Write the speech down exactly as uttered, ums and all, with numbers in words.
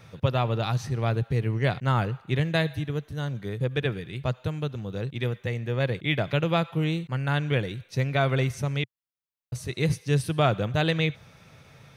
முப்பதாவது ஆசீர்வாத பெருவிழா நாள் இரண்டாயிரத்தி இருபத்தி நான்கு பிப்ரவரி பத்தொன்பது முதல் இருபத்தி ஐந்து வரை. இடம் கடுவாக்குழி, மண்ணான்விளை, செங்காவிளை சமீப எஸ் ஜெசுபாதம் தலைமை